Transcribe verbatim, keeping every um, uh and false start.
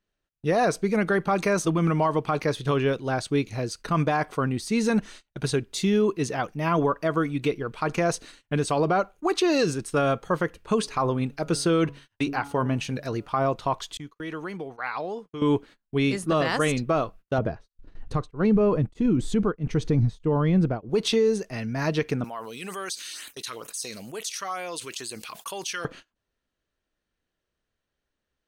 Yeah, speaking of great podcasts, the Women of Marvel podcast we told you last week has come back for a new season. Episode two is out now wherever you get your podcasts, and it's all about witches. It's the perfect post-Halloween episode. The aforementioned Ellie Pyle talks to creator Rainbow Rowell, who we is love. Rainbow, the best. Talks to Rainbow and two super interesting historians about witches and magic in the Marvel Universe. They talk about the Salem witch trials, witches in pop culture.